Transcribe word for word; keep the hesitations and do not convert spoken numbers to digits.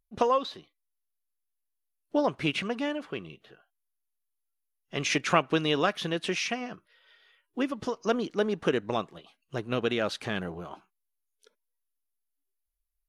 Pelosi. We'll impeach him again if we need to. And should Trump win the election, it's a sham. We've let me let me put it bluntly, like nobody else can or will.